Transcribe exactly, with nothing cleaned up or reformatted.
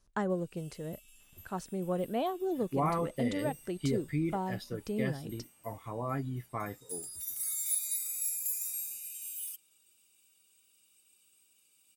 I will look into it. Cost me what it may, I will look While into it, and directly he too, appeared by as the daylight. Guest lead on Hawaii Five-O.